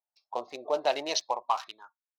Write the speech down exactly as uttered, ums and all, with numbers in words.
con cincuenta líneas por página.